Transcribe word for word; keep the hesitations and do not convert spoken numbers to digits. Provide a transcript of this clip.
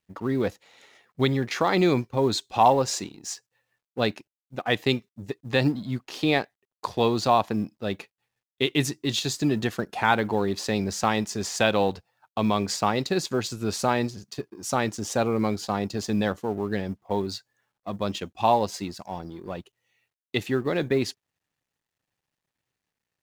agree with. When you're trying to impose policies, like I think th- then you can't close off and like it, it's it's just in a different category of saying the science is settled among scientists versus the science t- science is settled among scientists, and therefore we're going to impose a bunch of policies on you. Like if you're going to base